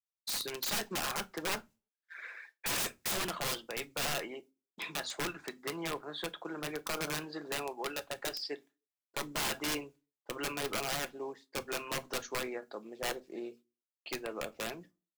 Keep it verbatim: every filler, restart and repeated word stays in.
بس من ساعة ما قعدت بقى أنا خلاص بقيت بقى إيه مسحول في الدنيا، وفي نفس الوقت كل ما أجي أقرر أنزل زي ما بقول لك أكسل. طب بعدين، طب لما يبقى معايا فلوس، طب لما أفضى شوية، طب مش عارف إيه كده بقى، فاهم؟